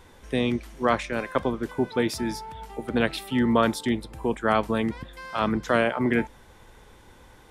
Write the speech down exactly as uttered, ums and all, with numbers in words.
thing, Russia, and a couple of other cool places over the next few months, doing some cool traveling, um, and try. I'm gonna